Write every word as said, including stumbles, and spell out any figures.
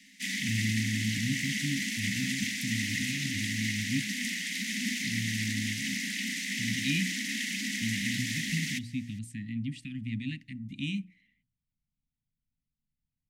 ايه بسيطه بس دي مش هتعرف بيها. بيقول لك قد ايه